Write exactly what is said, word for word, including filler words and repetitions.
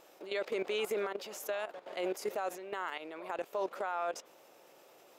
the European Bees in Manchester in two thousand nine, and we had a full crowd